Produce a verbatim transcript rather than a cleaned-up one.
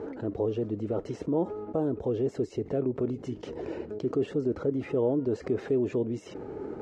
Un projet de divertissement, pas un projet sociétal ou politique. Quelque chose de très différent de ce que fait aujourd'hui